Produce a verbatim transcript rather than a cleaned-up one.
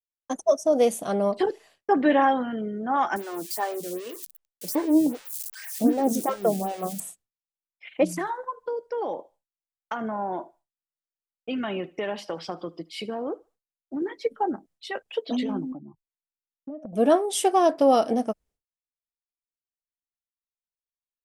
あ、そうそうです。あのちょっとブラウンの、あの、茶色いですか？うんうん。うん同じだとうんうん。思います。うえ、ん。三温糖と、あの、今言ってらしたお砂糖って違う？同じかな？ちょちょっと違うのかな？なんかブラウンシュガーとはなんか